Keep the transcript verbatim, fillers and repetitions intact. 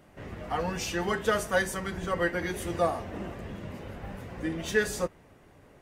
आणि म्हणून शेवटच्या स्थायी समितीच्या बैठकीत सुद्धा तीनशे